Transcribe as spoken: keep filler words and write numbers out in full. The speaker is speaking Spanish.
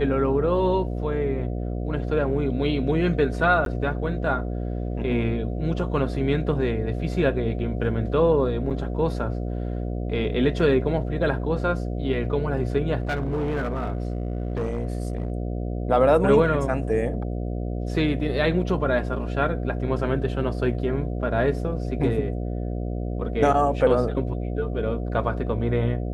lo logró, fue una historia muy, muy, muy bien pensada, si te das cuenta, eh, muchos conocimientos de, de física que, que implementó, de muchas cosas. Eh, el hecho de cómo explica las cosas y el cómo las diseña están muy bien armadas. Sí, sí, sí. La verdad, muy Pero bueno, interesante, ¿eh? Sí, tiene- hay mucho para desarrollar. Lastimosamente yo no soy quien para eso, así que... Porque No, yo pero sé un poquito, pero capaz te conviene